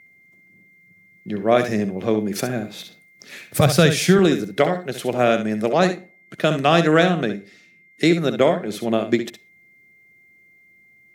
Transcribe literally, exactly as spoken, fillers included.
Your right hand will hold me fast. If I say, surely the darkness will hide me, and the light become night around me, even the darkness will not be